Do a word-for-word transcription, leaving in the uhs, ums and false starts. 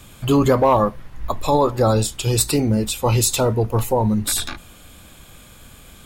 Abdul-Jabbar apologized to his teammates for his terrible performance.